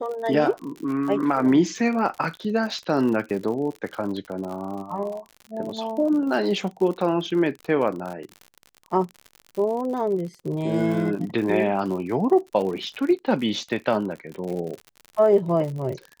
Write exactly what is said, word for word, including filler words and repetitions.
そんないに？や、ん、空いてまあ、ない？店は飽き出したんだけどって感じかあな。でもそんなに食を楽しめてはない。あ、そうなんですうね。ーん、でね、うん、あの、ヨーロッパ俺一人旅してたんだけど、はいはいはい。